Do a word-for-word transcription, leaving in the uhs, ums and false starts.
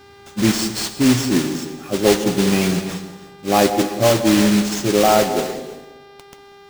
This species has also been named Lycopodium silage.